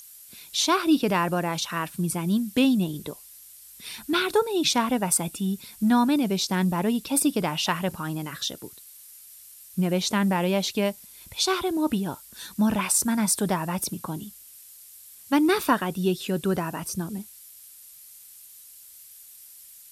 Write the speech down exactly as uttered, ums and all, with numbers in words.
شهری که درباره‌اش حرف میزنیم بین این دو. مردم این شهر وسطی نامه نوشتن برای کسی که در شهر پایین نقشه بود. نوشتن برایش که به شهر ما بیا، ما رسما از تو دعوت میکنیم. و نه فقط یک یا دو دعوتنامه.